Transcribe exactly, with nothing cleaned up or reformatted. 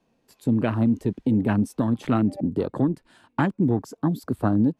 zum Geheimtipp in ganz Deutschland. Der Grund: Altenburgs ausgefallene